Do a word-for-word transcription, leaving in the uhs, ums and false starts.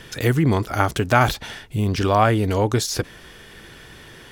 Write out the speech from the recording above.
Every month after that, in July, in August,